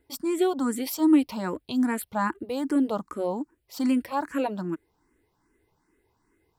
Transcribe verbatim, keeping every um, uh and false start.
जिस्निजौ द'जिसे मायथाइयाव इंराजफ्रा बे दन्दरखौ सिलिंखार खालामदोंमोन।